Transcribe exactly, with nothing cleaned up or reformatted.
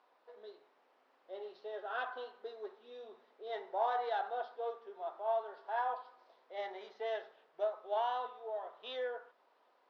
me. And he says, I can't be with you in body. I must go to my Father's house. And he says, but while you are here,